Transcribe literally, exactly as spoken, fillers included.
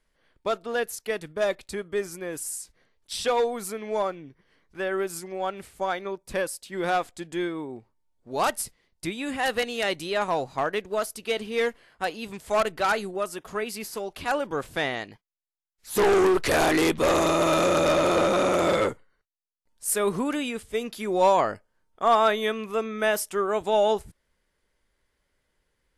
But let's get back to business. Chosen One, there is one final test you have to do. What? Do you have any idea how hard it was to get here? I even fought a guy who was a crazy Soul Calibur fan. Soul Calibur! So who do you think you are? I am the master of all